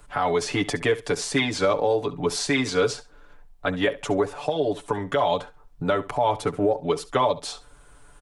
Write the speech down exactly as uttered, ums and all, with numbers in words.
How was he to give to Caesar all that was Caesar's, and yet to withhold from God no part of what was God's?